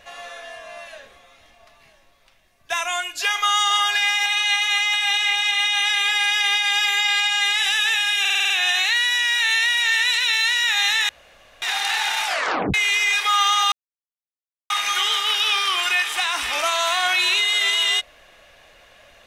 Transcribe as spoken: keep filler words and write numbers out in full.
در آن جمال